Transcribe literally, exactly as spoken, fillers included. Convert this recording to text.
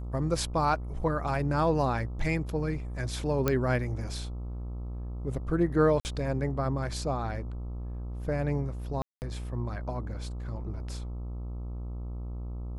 from the spot where I now lie, painfully and slowly writing this, with a pretty girl standing by my side, fanning the flies from my august countenance.